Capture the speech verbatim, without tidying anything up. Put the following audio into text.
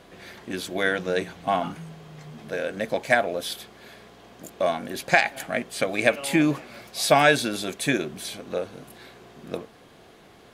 is where the um, the nickel catalyst um, is packed, right? So we have two sizes of tubes. The the